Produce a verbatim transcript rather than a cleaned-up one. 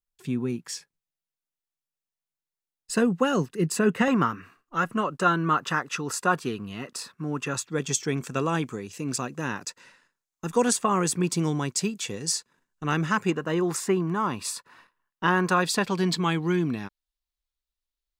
few weeks. So, well, it's okay, Mum. I've not done much actual studying yet, more just registering for the library, things like that. I've got as far as meeting all my teachers, and I'm happy that they all seem nice. And I've settled into my room now.